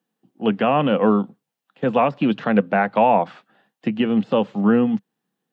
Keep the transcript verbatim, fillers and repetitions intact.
Logano or Keselowski was trying to back off to give himself room